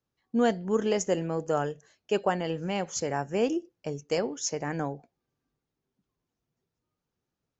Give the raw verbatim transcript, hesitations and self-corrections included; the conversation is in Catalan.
No et burles del meu dol, que quan el meu serà vell, el teu serà nou.